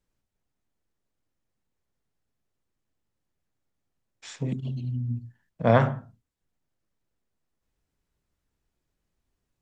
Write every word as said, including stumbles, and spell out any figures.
في اه